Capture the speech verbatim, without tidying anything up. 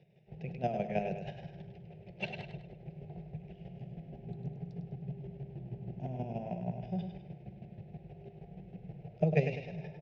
I think now I got it. Uh, okay.